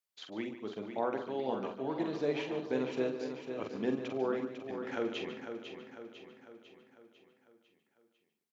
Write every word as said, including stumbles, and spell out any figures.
Sweet was an article on the organizational benefits of mentoring and coaching.